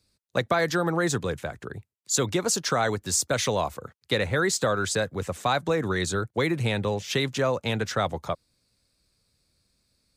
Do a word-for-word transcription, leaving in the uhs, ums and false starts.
like buy a German razor blade factory. So give us a try with this special offer. Get a Harry starter set with a five-blade razor, weighted handle, shave gel, and a travel cup.